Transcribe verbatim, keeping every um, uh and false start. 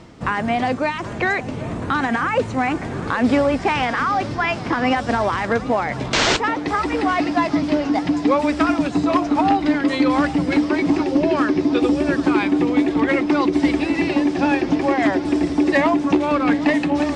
I'm in a grass skirt on an ice rink. I'm Julie Tay, and I'll explain coming up in a live report. Todd, tell me why you guys are doing this. Well, we thought it was so cold here in New York, and we bring some warmth to the wintertime. So we, we're going to build Tahiti in Times Square to help promote our Tape